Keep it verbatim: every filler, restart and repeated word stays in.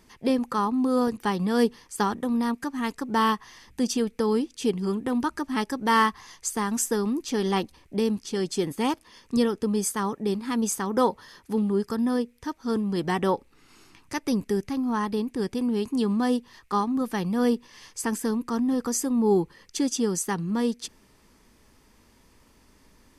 Đêm có mưa vài nơi, gió Đông Nam cấp hai, cấp ba. Từ chiều tối chuyển hướng Đông Bắc cấp hai, cấp ba. Sáng sớm trời lạnh, đêm trời chuyển rét. Nhiệt độ từ mười sáu đến hai mươi sáu độ, vùng núi có nơi thấp hơn mười ba độ. Các tỉnh từ Thanh Hóa đến Thừa Thiên Huế nhiều mây, có mưa vài nơi. Sáng sớm có nơi có sương mù, trưa chiều giảm mây.